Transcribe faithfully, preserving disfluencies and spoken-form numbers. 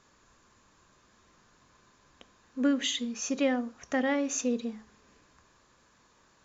бывшие сериал вторая серия